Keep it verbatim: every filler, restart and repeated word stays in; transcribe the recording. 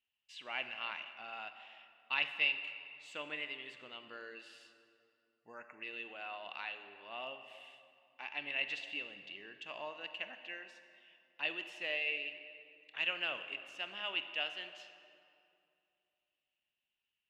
Just riding high. Uh, I think so many of the musical numbers work really well. I love, I, I mean, I just feel endeared to all the characters. I would say, I don't know, it somehow it doesn't,